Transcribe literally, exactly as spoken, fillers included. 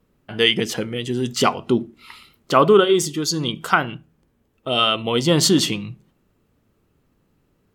的一个层面，就是角度。角度的意思就是你看呃某一件事情